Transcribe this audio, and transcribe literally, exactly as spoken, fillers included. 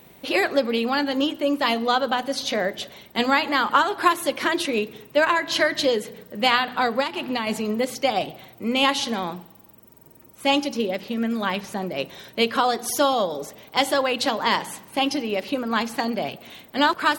Here at Liberty, one of the neat things I love about this church, and right now all across the country, there are churches that are recognizing this day, National Sanctity of Human Life Sunday. They call it SOHLS, S O H L S, Sanctity of Human Life Sunday. And all across